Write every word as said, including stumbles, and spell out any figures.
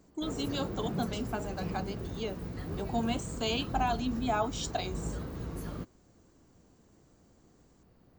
Inclusive, eu tô também fazendo academia. Eu comecei para aliviar o estresse.